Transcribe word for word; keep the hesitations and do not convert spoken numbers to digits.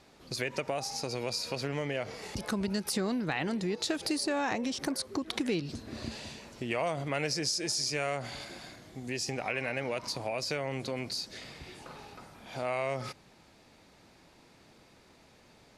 Das Wetter passt, also was, was will man mehr? Die Kombination Wein und Wirtschaft ist ja eigentlich ganz gut gewählt. Ja, ich meine, es ist, es ist ja, wir sind alle in einem Ort zu Hause und, und äh,